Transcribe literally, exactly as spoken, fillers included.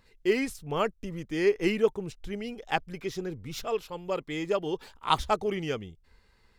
এই স্মার্ট টিভিতে এইরকম স্ট্রিমিং অ্যাপ্লিকেশনের বিশাল সম্ভার পেয়ে যাবো আশা করিনি আমি!